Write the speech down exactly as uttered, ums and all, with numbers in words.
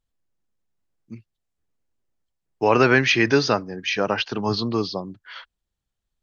Bu arada benim şeyde hızlandı, yani bir şey araştırma hızım da hızlandı.